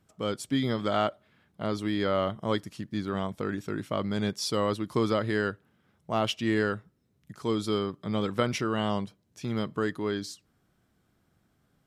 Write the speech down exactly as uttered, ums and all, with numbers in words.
But speaking of that, as we, uh, I like to keep these around thirty, thirty-five minutes. So as we close out here, last year, you close a, another venture round, team at Breakaways.